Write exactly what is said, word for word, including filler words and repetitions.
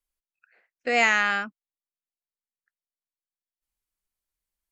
对啊。